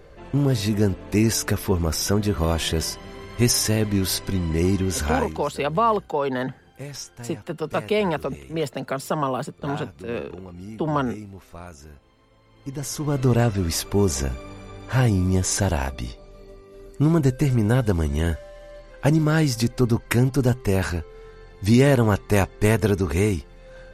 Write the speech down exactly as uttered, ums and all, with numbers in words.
Uma gigantesca formação de rochas recebe os primeiros raios. Turkoosi ja valkoinen. Sitten tota kengät on miesten kanssa samanlaiset tommoset uh, tumman. E da sua adorável esposa, Rainha Sarabi. Numa determinada manhã, animais de todo o canto da terra vieram até a Pedra do Rei